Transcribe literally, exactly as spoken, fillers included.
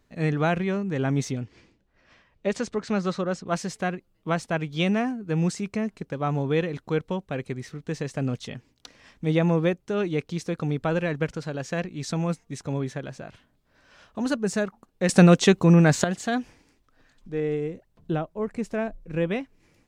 en el barrio de La Misión. Estas próximas dos horas vas a estar, va a estar llena de música que te va a mover el cuerpo para que disfrutes esta noche. Me llamo Beto y aquí estoy con mi padre Alberto Salazar y somos Discomóvil Salazar. Vamos a empezar esta noche con una salsa de la Orquesta Rebé